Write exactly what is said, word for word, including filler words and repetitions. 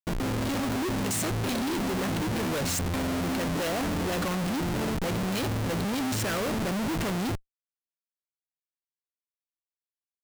qui regroupe sept pays de l'Afrique de l'Ouest, le Cap-Vert, la Gambie, la Guinée, la Guinée-Bissau, la Mauritanie,